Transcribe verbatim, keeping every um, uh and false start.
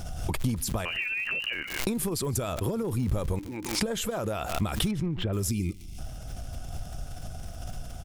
Gibt's bei Infos unter rollo rieper punkt net slash werder. Markisen, Jalousien